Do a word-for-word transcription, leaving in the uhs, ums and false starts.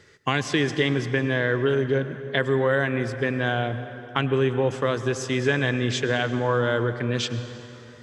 Honestly, his game has been uh, really good everywhere, and he's been uh, unbelievable for us this season, and he should have more uh, recognition.